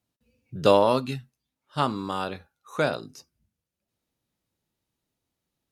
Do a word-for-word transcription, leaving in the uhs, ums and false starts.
Dag Hammarskjöld.